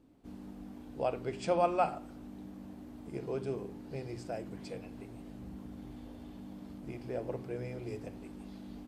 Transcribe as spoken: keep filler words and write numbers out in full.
వారి భిక్ష వల్ల ఈరోజు నేను ఈ స్థాయికి వచ్చానండి. దీంట్లో ఎవరు ప్రేమేం లేదండి.